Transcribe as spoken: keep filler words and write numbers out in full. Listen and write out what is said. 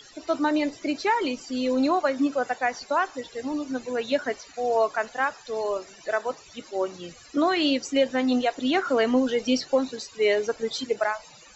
В тот момент встречались, и у него возникла такая ситуация, что ему нужно было ехать по контракту работать в Японии. Ну и вслед за ним я приехала, и мы уже здесь в консульстве заключили брак.